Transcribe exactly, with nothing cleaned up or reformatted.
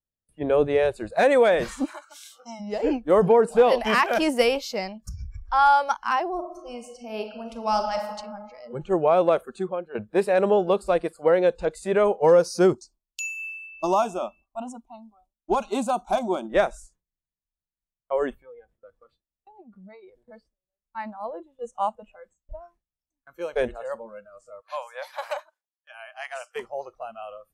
you know the answers. Anyways, you're bored still. An accusation. Um, I will please take winter wildlife for two hundred. Winter wildlife for two hundred. This animal looks like it's wearing a tuxedo or a suit. Eliza. What is a penguin? What is a penguin? Yes. How are you feeling after that question? I'm feeling great, personally. My knowledge is just off the charts today. I feel like I'm terrible right now, so. Oh, yeah? Yeah, I, I got a big hole to climb out of.